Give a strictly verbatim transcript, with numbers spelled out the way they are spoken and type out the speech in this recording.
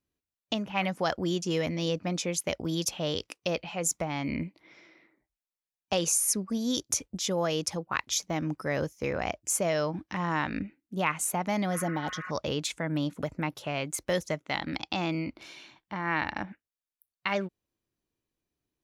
in kind of what we do and the adventures that we take, it has been a sweet joy to watch them grow through it. So, um, yeah, seven was a magical age for me with my kids, both of them. And uh, I